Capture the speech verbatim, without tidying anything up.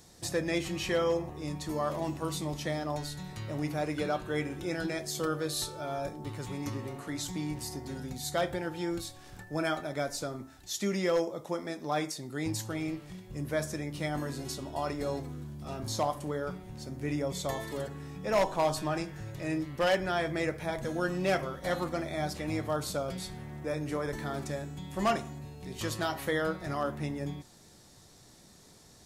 Homestead Nation show into our own personal channels, and we've had to get upgraded internet service uh, because we needed increased speeds to do these Skype interviews. Went out and I got some studio equipment, lights and green screen, invested in cameras and some audio um, software, some video software. It all costs money, and Brad and I have made a pact that we're never ever going to ask any of our subs that enjoy the content for money. It's just not fair in our opinion.